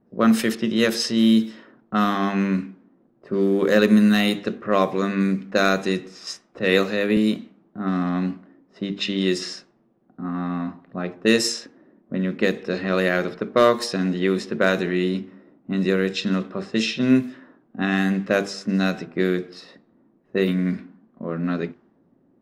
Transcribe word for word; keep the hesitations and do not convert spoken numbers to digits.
one fifty D F C um, to eliminate the problem that it's tail heavy. Um, C G is uh, like this. When you get the heli out of the box and use the battery in the original position, and that's not a good thing, or not a